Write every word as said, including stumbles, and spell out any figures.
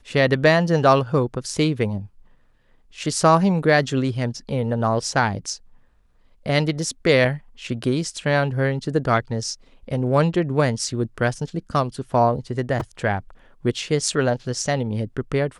She had abandoned all hope of saving him. She saw him gradually hemmed in on all sides, and in despair she gazed round her into the darkness and wondered whence he would presently come to fall into the death trap which his relentless enemy had prepared for